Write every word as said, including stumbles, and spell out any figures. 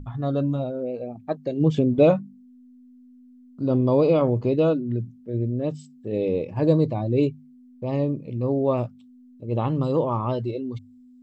احنا لما حتى الموسم ده لما وقع وكده ال- الناس آه، هجمت عليه. فاهم اللي هو يا جدعان ما يقع عادي، ايه المشكلة؟